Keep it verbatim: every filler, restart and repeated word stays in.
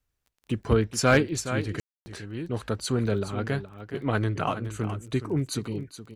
Die Polizei ist wie gewählt noch dazu in der Lage, mit meinen Daten vernünftig umzugehen.